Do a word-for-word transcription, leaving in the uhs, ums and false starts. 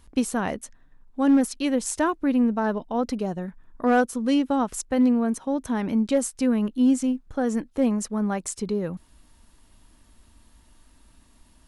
Besides, one must either stop reading the Bible altogether, or else leave off spending one's whole time in just doing easy, pleasant things one likes to do.